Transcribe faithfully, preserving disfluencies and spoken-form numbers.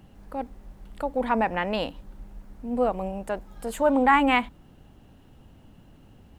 ก็ก็กูทำแบบนั้นนี่เบื่อมึงจะจะช่วยมึงได้ไง